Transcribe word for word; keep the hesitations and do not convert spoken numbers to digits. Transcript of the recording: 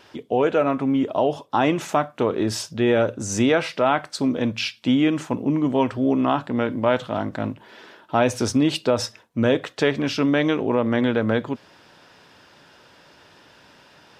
die Euteranatomie auch ein Faktor ist, der sehr stark zum Entstehen von ungewollt hohen Nachgemelken beitragen kann, heißt es nicht, dass melktechnische Mängel oder Mängel der Melkroutine